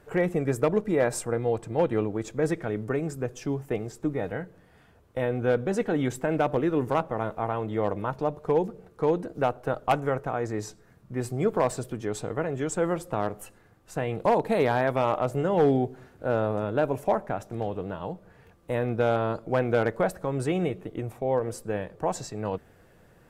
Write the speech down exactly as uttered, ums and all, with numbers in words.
creating this W P S remote module, which basically brings the two things together. And uh, basically, you stand up a little wrapper around your MATLAB code, code that uh, advertises this new process to GeoServer, and GeoServer starts saying, oh, okay, I have a, a snow uh, level forecast model now. And uh, when the request comes in, it informs the processing node.